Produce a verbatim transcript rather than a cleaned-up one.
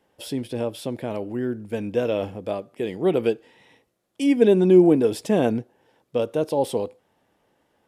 seems to have some kind of weird vendetta about getting rid of it, even in the new Windows ten, but that's also